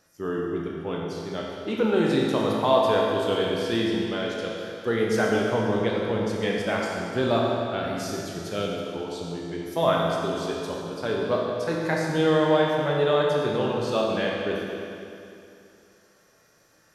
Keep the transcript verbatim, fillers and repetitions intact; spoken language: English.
through with the points. You know, even losing Thomas Partey, of course, earlier this season, he managed to bring in Samuel Conroy and get the points against Aston Villa. Uh, he's since returned, of course, and we've been fine and still sit top of the table. But take Casemiro away from Man United, and all of a sudden, everything